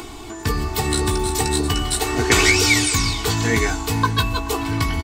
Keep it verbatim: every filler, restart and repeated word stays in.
Okay. There you go.